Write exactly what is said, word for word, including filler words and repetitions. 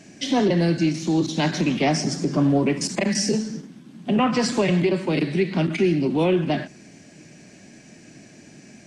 Traditional energy source, natural gas, has become more expensive, and not just for India, for every country in the world that